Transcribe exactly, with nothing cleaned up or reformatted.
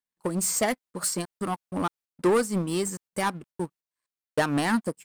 ficou em sete por cento no acumulado de doze meses até abril. E a meta que